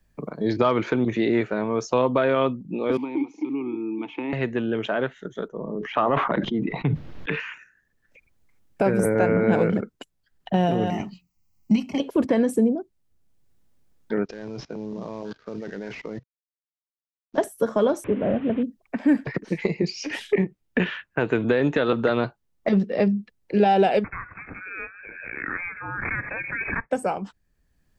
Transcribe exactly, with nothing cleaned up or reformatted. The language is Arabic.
ماليش دعوه بالفيلم فيه ايه، فاهم؟ بس هو بقى يقعد يقعد بقى يمثلوا المشاهد اللي مش عارف، مش هعرفها اكيد يعني. طب استنى هقول آه، لك. قولي. آه... ليك ليك فورتانا سينما. روتانا سينما، اه بتفرج عليها شويه. بس خلاص يبقى يلا بينا. ماشي. هتبدأ انت ولا ابدأ انا؟ ابدا ابدا. لا لا ابدا. حتى صعب.